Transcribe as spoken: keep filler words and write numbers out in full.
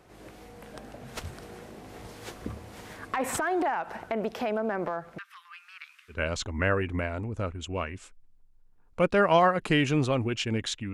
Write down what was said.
I signed up and became a member. To ask a married man without his wife, but there are occasions on which inexcusable